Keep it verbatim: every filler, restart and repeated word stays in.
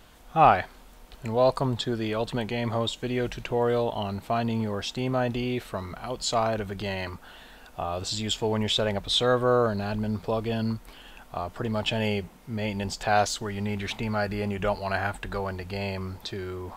Hi, and welcome to the Ultimate Game Host video tutorial on finding your Steam I D from outside of a game. Uh, this is useful when you're setting up a server or an admin plugin, uh, pretty much any maintenance tasks where you need your Steam I D and you don't want to have to go into game to